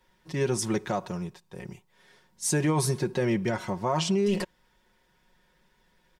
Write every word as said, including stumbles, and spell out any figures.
и развлекателните теми. Сериозните теми бяха важни.